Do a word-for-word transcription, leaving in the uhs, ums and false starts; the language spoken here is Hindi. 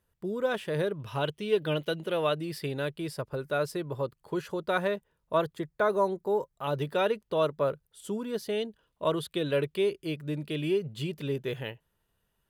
पूरा शहर भारतीय गणतंत्रवादी सेना की सफलता से बहुत खुश होता है और चिट्टागोंग को आधिकारिक तौर पर सूर्य सेन और उसके लड़के एक दिन के लिए जीत लेते हैं।